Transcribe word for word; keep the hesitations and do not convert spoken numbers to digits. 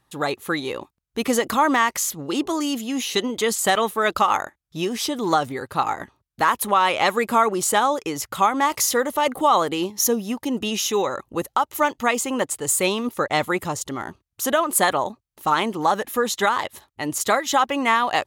right for you. Because at CarMax, we believe you shouldn't just settle for a car. You should love your car. That's why every car we sell is CarMax certified quality, so you can be sure with upfront pricing that's the same for every customer. So don't settle. Find love at first drive and start shopping now at